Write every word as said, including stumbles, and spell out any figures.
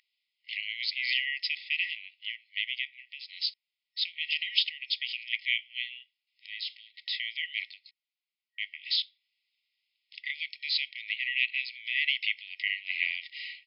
you know, it was easier to fit in, you know, maybe get more business. So engineers started speaking like that when they spoke to their medical guys. I looked this up on the internet, as many people apparently have.